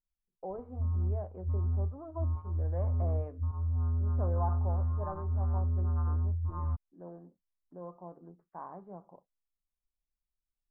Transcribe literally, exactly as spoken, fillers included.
Hoje em dia eu tenho toda uma rotina, né? É, então eu acordo, geralmente eu acordo bem cedo, assim, não, não acordo muito tarde, eu acordo.